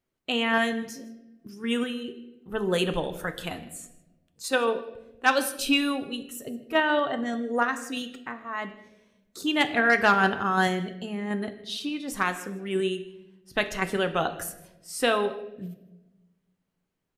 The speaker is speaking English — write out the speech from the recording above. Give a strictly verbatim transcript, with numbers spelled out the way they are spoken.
and really relatable for kids. So that was two weeks ago. And then last week I had Kina Aragon on, and she just has some really spectacular books. So